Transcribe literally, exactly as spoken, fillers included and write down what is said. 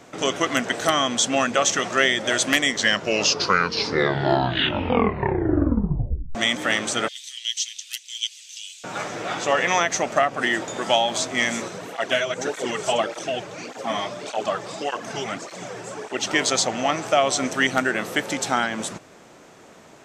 Equipment becomes more industrial grade. There's many examples. Transformers. Mainframes that have So our intellectual property revolves in our dielectric fluid called our, cold, uh, called our core coolant, which gives us a one thousand three hundred fifty times